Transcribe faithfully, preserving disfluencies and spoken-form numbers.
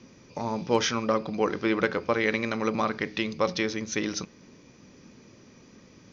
portion ഉണ്ടാക്കുമ്പോൾ ഇപ്പോൾ ഇവിടെ പറയുകയാണെങ്കിൽ നമ്മൾ മാർക്കറ്റിംഗ്, പർച്ചേസിങ്, സെയിൽസ്